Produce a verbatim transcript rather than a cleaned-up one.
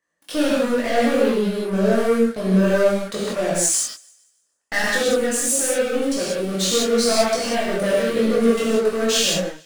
Kim grew every evening more and more depressed. After the necessary intake, which she resolved to have with every individual parishioner,